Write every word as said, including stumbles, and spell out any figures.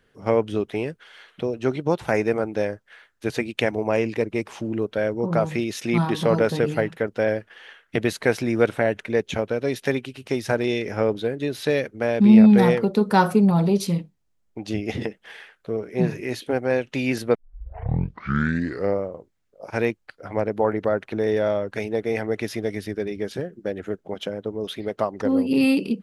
Herbs होती हैं, तो जो कि बहुत फायदेमंद है। जैसे कि कैमोमाइल करके एक फूल होता है, वो ओह। काफी स्लीप हाँ, बहुत डिसऑर्डर से बढ़िया। फाइट करता है। हिबिस्कस लीवर फैट के लिए अच्छा होता है। तो इस तरीके की कई सारे हर्ब्स हैं जिनसे मैं भी यहाँ हम्म, पे। आपको तो काफी नॉलेज है। जी। तो इस, हम्म। इसमें मैं टीज कि अ, हर एक हमारे बॉडी पार्ट के लिए या कहीं ना कहीं हमें किसी ना किसी तरीके से बेनिफिट पहुंचाए, तो मैं उसी में काम कर तो रहा हूँ। ये